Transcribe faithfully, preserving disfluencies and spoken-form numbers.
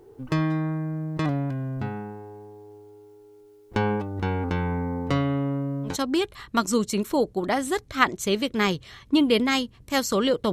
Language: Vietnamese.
Cho biết mặc dù chính phủ cũng đã rất hạn chế việc này, nhưng đến nay, theo số liệu tổng